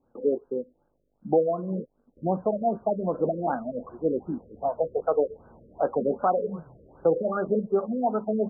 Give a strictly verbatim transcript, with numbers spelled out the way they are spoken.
perché buoni non sono mai stati musulmani, ecco, quello sì, sono sempre stato, ecco, per fare, per fare un esempio, uno per come